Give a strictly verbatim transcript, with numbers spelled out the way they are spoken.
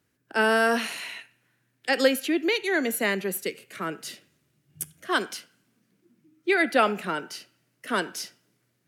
Uh, at least you admit you're a misandristic cunt. Cunt. You're a dumb cunt. Cunt.